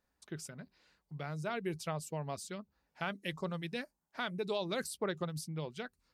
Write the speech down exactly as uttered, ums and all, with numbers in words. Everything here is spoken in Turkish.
kırk sene. Benzer bir transformasyon hem ekonomide hem de doğal olarak spor ekonomisinde olacak.